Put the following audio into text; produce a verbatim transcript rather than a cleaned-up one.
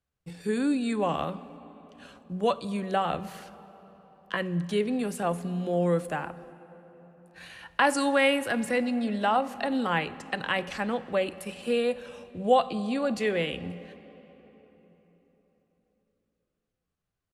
who you are, what you love, and giving yourself more of that. As always, I'm sending you love and light, and I cannot wait to hear what you are doing